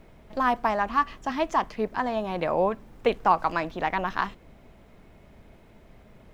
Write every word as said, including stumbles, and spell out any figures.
ไลน์ไปแล้วถ้าจะให้จัดทริปอะไรยังไงเดี๋ยวติดต่อกลับมาอีกทีแล้วกันนะคะ